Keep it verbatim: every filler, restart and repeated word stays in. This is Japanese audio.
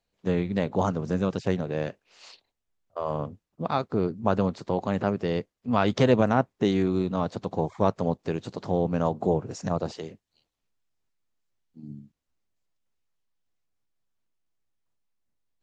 で、ね、ご飯でも全然私はいいので、うん、うまく、まあでもちょっとお金貯めて、まあいければなっていうのはちょっとこう、ふわっと思ってる、ちょっと遠めのゴールですね、私。うん